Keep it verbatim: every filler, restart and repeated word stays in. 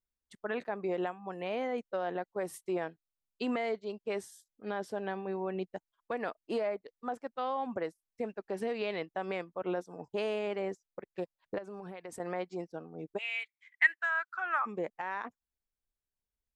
por el cambio de la moneda y toda la cuestión. Y Medellín, que es una zona muy bonita. Bueno, y hay- más que todo hombres, siento que se vienen también por las mujeres, porque las mujeres en Medellín son muy bellas. En toda Colombia. Ah,